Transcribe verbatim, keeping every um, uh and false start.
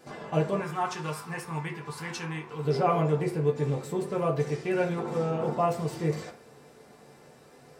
Ali to ne znači da ne smemo biti posvećeni održavanju distributivnog sustava, detektiranju opasnosti,